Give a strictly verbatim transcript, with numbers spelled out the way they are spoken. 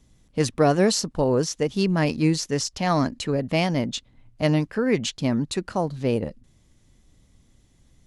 His brothers supposed that he might use this talent to advantage and encouraged him to cultivate it.